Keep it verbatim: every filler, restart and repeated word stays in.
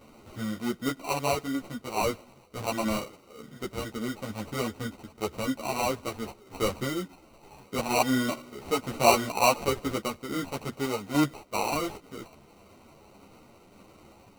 Die Durchschnittsanlage in diesem Bereich, da haben wir eine Differenzierung von vierundfünfzig Prozent erreicht, das ist sehr viel. Wir haben sozusagen Ausdrücke, dass die Infrastruktur gut da ist.